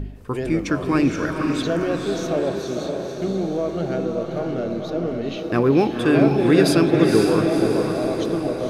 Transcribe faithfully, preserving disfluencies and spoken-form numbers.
For future claims reference. Now we want to reassemble the door